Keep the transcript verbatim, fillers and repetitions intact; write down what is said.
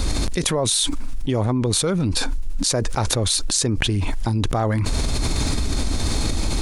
"It was your humble servant," said Athos simply and bowing.